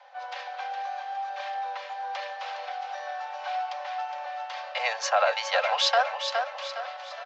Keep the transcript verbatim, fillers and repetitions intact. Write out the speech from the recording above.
Ensaladilla rusa, rusa, rusa, rusa.